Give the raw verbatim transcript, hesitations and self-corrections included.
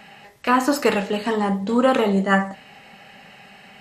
Casos que reflejan la dura realidad.